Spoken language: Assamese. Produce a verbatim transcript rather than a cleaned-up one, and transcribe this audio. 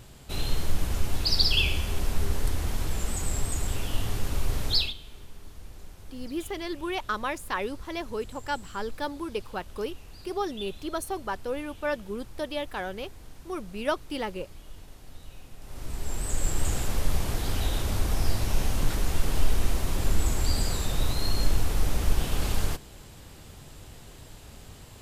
টিভি চেনেলবোৰে আমাৰ চাৰিওফালে হৈ থকা ভাল কামবোৰ দেখুওৱাতকৈ কেৱল নেতিবাচক বাতৰিৰ ওপৰত গুৰুত্ব দিয়াৰ কাৰণে মোৰ বিৰক্তি লাগে।